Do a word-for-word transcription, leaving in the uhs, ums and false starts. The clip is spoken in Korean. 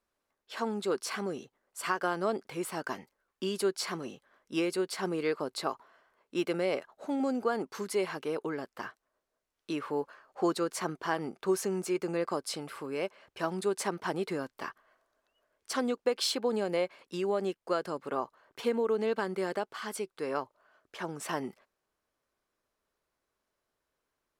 형조 참의, 사간원 대사간, 이조 참의, 예조 참의를 거쳐 이듬해 홍문관 부재학에 올랐다. 이후 호조 참판, 도승지 등을 거친 후에 병조 참판이 되었다. 천육백십오 년에 이원익과 더불어 폐모론을 반대하다 파직되어 평산,